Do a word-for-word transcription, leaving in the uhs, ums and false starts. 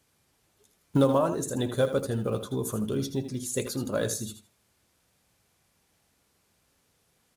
Normal ist eine Körpertemperatur von durchschnittlich sechsunddreißig